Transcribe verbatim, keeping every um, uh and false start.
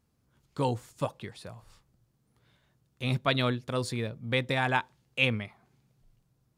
Go fuck yourself. En español, traducida, vete a la M.